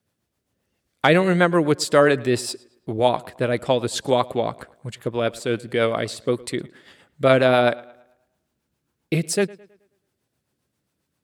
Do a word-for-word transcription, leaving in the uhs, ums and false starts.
I don't remember what started this walk that I call the squawk walk, which a couple episodes ago I spoke to. But uh, it's a